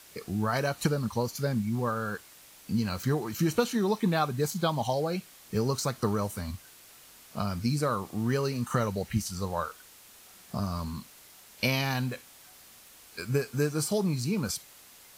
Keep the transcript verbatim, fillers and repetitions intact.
right up to them and close to them, you are, you know, if you're, if you especially if you're looking down the distance down the hallway, it looks like the real thing. Uh, these are really incredible pieces of art. Um, and the, the, this whole museum is